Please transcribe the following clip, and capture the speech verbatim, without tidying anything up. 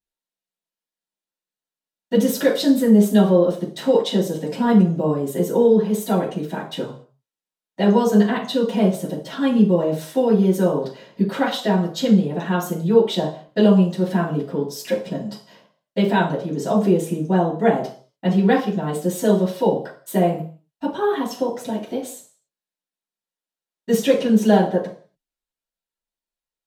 The descriptions in this novel of the tortures of the climbing boys is all historically factual. There was an actual case of a tiny boy of four years old who crashed down the chimney of a house in Yorkshire belonging to a family called Strickland. They found that he was obviously well bred, and he recognised a silver fork, saying, "Papa has forks like this." The Stricklands learnt that the